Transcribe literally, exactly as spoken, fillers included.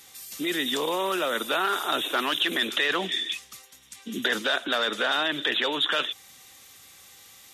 Mire, yo la verdad hasta anoche me entero, verdad, la verdad empecé a buscar